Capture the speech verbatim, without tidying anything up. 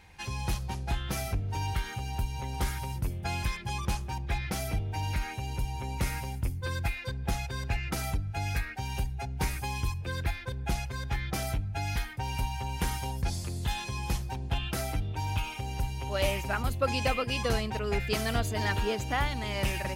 Pues vamos poquito a poquito introduciéndonos en la fiesta, en el